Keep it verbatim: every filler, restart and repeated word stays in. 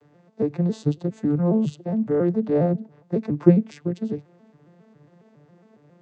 They can assist at funerals and bury the dead. They can preach, which is a